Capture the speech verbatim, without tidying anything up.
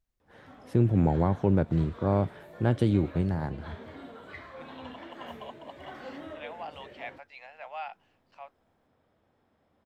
ซึ่งผมมองว่าคนแบบนี้ก็น่าจะอยู่ไม่นานครับแสดงว่าวาโลแคนเขาจริงนะแต่ว่าเขา